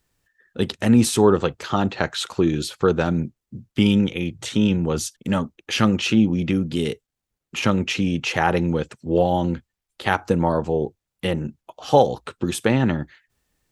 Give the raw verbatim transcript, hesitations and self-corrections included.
like any sort of like context clues for them being a team was, you know, Shang-Chi, we do get Shang-Chi chatting with Wong, Captain Marvel, and Hulk, Bruce Banner.